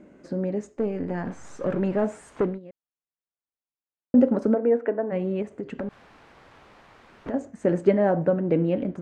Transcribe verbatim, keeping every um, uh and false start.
resumir, este, las hormigas de miel, como son hormigas que andan ahí este, chupando, se les llena el abdomen de miel, entonces